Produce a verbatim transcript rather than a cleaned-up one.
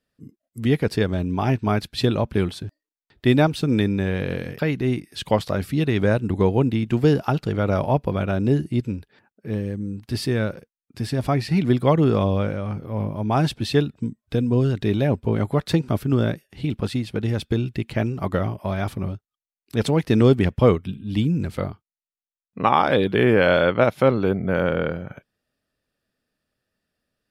virker til at være en meget, meget speciel oplevelse. Det er nærmest sådan en øh, tre D-fire D-verden, du går rundt i. Du ved aldrig, hvad der er op og hvad der er ned i den. Øh, det ser... Det ser faktisk helt vildt godt ud, og, og, og meget specielt den måde, at det er lavet på. Jeg kunne godt tænke mig at finde ud af helt præcis, hvad det her spil, det kan og gør og er for noget. Jeg tror ikke, det er noget, vi har prøvet lignende før. Nej, det er i hvert fald en, øh,